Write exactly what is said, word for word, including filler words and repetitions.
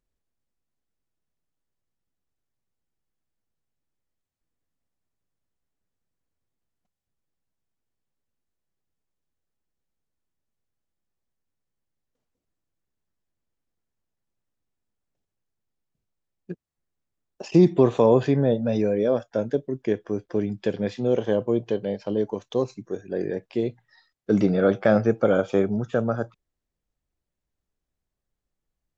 Sí, por favor, sí me, me ayudaría bastante porque pues por internet, siendo reserva por internet sale costoso y pues la idea es que el dinero alcance para hacer muchas más actividades.